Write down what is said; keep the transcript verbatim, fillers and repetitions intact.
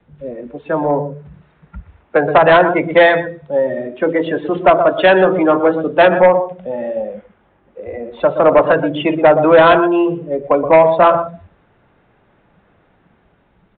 Eh, possiamo pensare anche che eh, ciò che Gesù sta facendo fino a questo tempo, eh, eh, già sono passati circa due anni e qualcosa,